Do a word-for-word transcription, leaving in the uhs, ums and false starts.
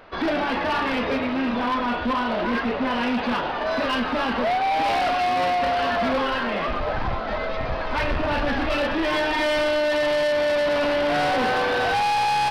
Cel mai tare eveniment la ora actuală este chiar aici, se lansează cele mai multe campioane. Haideți să la președinție!